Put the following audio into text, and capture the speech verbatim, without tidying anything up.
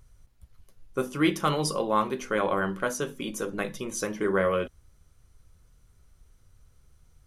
The three tunnels along the trail are impressive feats of nineteenth century railroad.